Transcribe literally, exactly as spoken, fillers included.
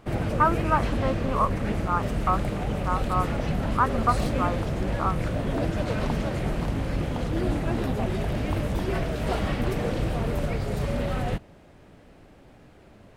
How would you like to go to Oxford tonight? Asked Missus Southard. I'm in butterflies, Louise answered.